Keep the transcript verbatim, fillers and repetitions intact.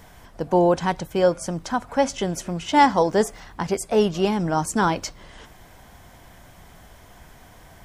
The board had to field some tough questions from shareholders at its A G M last night.